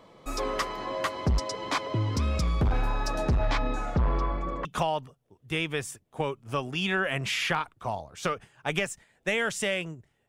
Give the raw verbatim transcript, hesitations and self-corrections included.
He called Davis, quote, the leader and shot caller. So I guess they are saying